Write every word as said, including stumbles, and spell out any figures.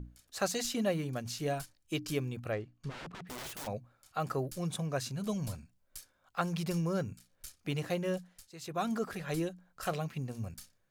सासे सिनायै मानसिया एटिएमनिफ्राय न'आव फैफिन्नाय समाव आंखौ उनसंगासिनो दंमोन। आं गिदोंमोन, बेनिखायनो जेसेबां गोख्रै हायो खारलांफिनदोंमोन।